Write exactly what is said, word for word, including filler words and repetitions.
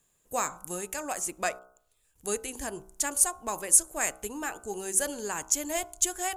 quả với các loại dịch bệnh. Với tinh thần chăm sóc bảo vệ sức khỏe tính mạng của người dân là trên hết, trước hết,